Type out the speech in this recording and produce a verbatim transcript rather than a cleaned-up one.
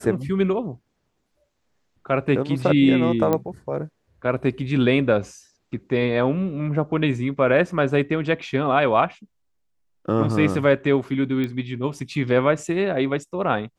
É um filme novo. Karate Eu não sabia, não, tava Kid, por fora. Karate Kid Lendas, que tem, é um, um japonesinho, parece, mas aí tem o Jack Chan lá, eu acho. Não sei se Aham. vai ter o filho do Will Smith de novo, se tiver, vai ser, aí vai estourar, hein?